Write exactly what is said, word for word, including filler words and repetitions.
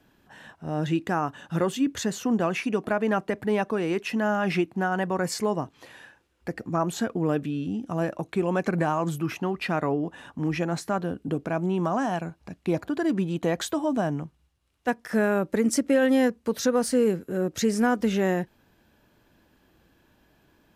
Říká, hrozí přesun další dopravy na tepny, jako je Ječná, Žitná nebo Reslova. Tak vám se uleví, ale o kilometr dál vzdušnou čarou může nastat dopravní malér. Tak jak to tedy vidíte, jak z toho ven? Tak principiálně potřeba si přiznat, že